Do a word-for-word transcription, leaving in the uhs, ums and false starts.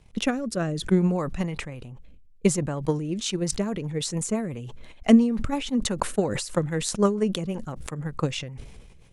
The child's eyes grew more penetrating. Isabel believed she was doubting her sincerity, and the impression took force from her slowly getting up from her cushion.